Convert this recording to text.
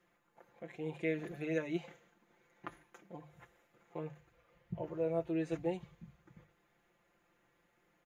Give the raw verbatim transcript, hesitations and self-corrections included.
Pra quem quer ver aí, ó, uma obra da natureza bem